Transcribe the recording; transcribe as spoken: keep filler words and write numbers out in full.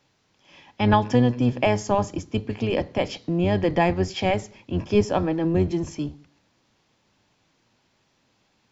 An alternative air source is typically attached near the diver's chest in case of an emergency.